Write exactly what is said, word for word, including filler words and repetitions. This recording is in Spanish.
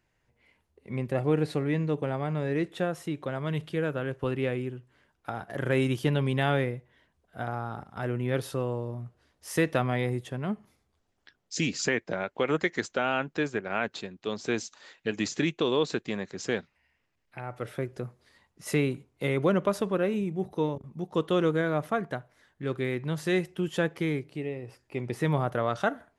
Mientras voy resolviendo con la mano derecha, sí, con la mano izquierda tal vez podría ir ah, redirigiendo mi nave a- al universo Z, me habías dicho, ¿no? Sí, Z, acuérdate que está antes de la H, entonces el distrito doce tiene que ser. Ah, perfecto. Sí, eh, bueno, paso por ahí y busco, busco todo lo que haga falta. Lo que no sé es tú ya que quieres que empecemos a trabajar.